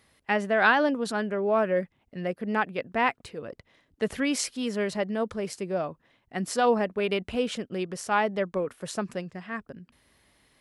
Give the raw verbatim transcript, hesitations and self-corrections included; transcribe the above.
As their island was underwater, and they could not get back to it, the three skeezers had no place to go, and so had waited patiently beside their boat for something to happen.